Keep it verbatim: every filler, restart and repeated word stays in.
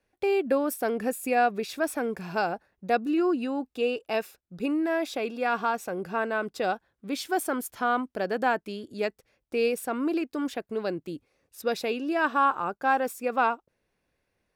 टे डो सङ्घस्य विश्वसङ्घः डब्ल्यू यू के एफ् भिन्न शैल्याः सङ्घानां च विश्वसंस्थां प्रददाति यत् ते सम्मिलितुं शक्नुवन्ति, स्वशैल्याः आकारस्य वा